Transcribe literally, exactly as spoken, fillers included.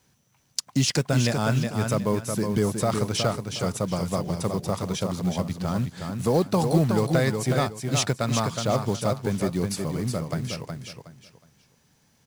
איש קטן לאן, יצא בהוצאה חדשה, יצא בעבר, יצא בהוצאה חדשה בזמורה ביטן, ועוד תרגום לאותה יצירה, איש קטן מה עכשיו, בהוצאת בן וידיעות ספרים ב-אלפיים ושלוש.